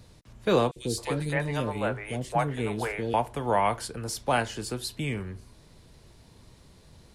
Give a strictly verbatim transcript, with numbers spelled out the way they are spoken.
Philip was standing on the levee, watching the waves off the rocks and the splashes of spume.